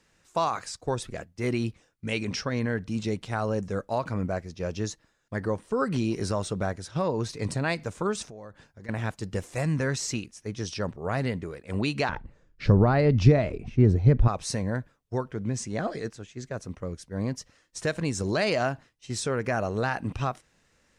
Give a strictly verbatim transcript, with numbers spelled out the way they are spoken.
Fox, of course, we got Diddy, Meghan Trainor, D J Khaled. They're all coming back as judges. My girl Fergie is also back as host. And tonight, the first four are going to have to defend their seats. They just jump right into it. And we got Shariah J. She is a hip-hop singer. Worked with Missy Elliott, so she's got some pro experience. Stephanie Zelaya, she's sort of got a Latin pop.